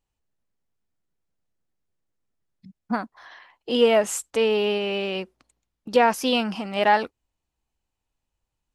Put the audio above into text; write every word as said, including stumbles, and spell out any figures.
Ajá. Y este, ya así en general,